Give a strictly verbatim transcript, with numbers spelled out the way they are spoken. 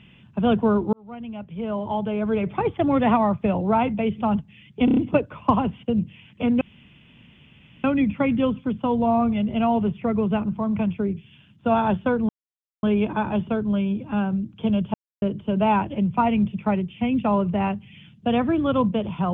I feel like we're, we're running uphill all day, every day, probably similar to how I feel, right? Based on input costs and, and no, no new trade deals for so long and, and all the struggles out in farm country. So I certainly, I certainly um, can attest to that and fighting to try to change all of that. But every little bit helps.